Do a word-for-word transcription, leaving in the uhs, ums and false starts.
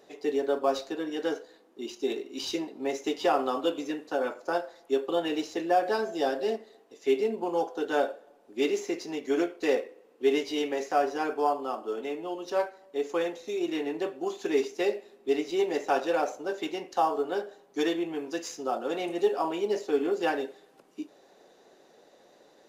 ya da başkaları ya da işte işin mesleki anlamda bizim taraftan yapılan eleştirilerden ziyade Fed'in bu noktada veri setini görüp de vereceği mesajlar bu anlamda önemli olacak. F O M C üyelerinin de bu süreçte vereceği mesajlar aslında Fed'in tavrını görebilmemiz açısından önemlidir. Ama yine söylüyoruz yani